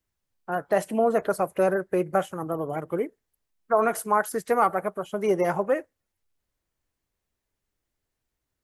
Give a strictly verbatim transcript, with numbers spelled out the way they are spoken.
টেস্টমোজ একটা সফটওয়্যারের paid version আমরা ব্যবহার করি। অনেক স্মার্ট সিস্টেমে আপনাকে প্রশ্ন দিয়ে দেওয়া হবে,